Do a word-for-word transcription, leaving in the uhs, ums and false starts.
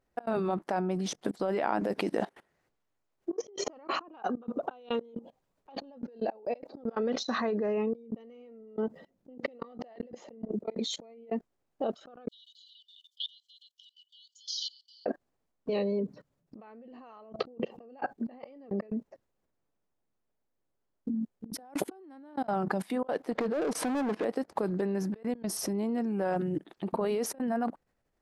ما بتعمليش بتفضلي قاعدة كده؟ بُصّي الصراحة لأ، بابقى يعني أغلب الأوقات ما باعملش حاجة، يعني بانام، ممكن أقعد أقلِّب في الموبايل شوية، أتفرّج يعني باعملها على طول، فلأ زهقانة بجد. أنتِ عارفة إن أنا كان في وقت كده السنة اللي فاتت كانت بالنسبة لي من السنين ال الكويسة إن أنا